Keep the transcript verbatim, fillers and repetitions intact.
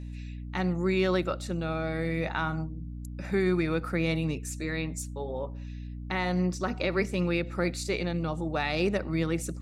and really got to know um, who we were creating the experience for. And like everything, we approached it in a novel way that really supported